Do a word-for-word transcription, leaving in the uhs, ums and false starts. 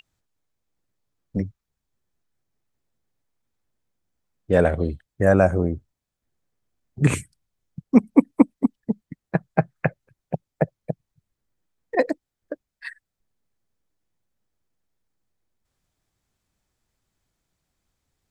يا لهوي يا لهوي.